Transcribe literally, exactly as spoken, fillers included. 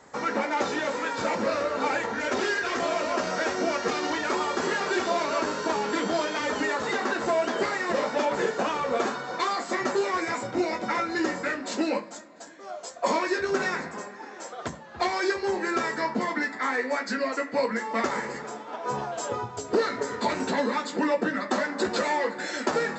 How you do that? Oh, you moving like a public eye, watching all the public buy. Well, Entourage pull up in a twenty crowd.